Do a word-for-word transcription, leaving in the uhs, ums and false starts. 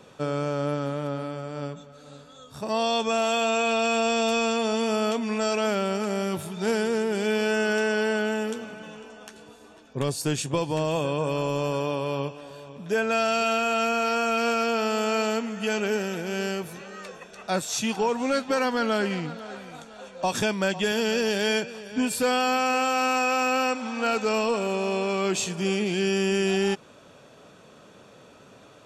خوابم نرفته راستش بابا دلم گرفت. از چی قربونت برم الهی؟ آخه مگه دوستم نداشتی؟